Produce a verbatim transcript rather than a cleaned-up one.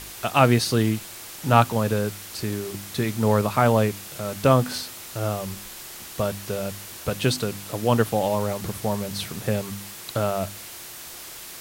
obviously not going to to, to ignore the highlight uh, dunks, um, but uh, but just a, a wonderful all-around performance from him. Uh,